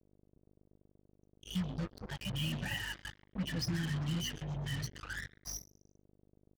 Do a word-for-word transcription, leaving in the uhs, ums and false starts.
He looked like an Arab, which was not unusual in those parts.